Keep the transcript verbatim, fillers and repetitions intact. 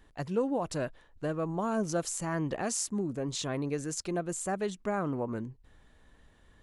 At low water, there were miles of sand as smooth and shining as the skin of a savage brown woman.